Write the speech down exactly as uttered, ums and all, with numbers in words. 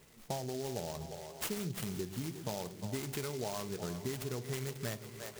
Follow along. Changing the default digital wallet or digital payment method